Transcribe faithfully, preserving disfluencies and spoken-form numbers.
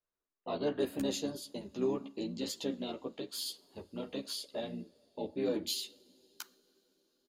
Other definitions include ingested narcotics, hypnotics, and opioids.